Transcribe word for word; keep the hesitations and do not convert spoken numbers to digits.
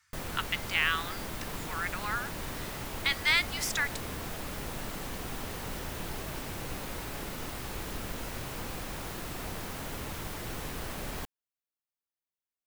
up and down the corridor, and then you start to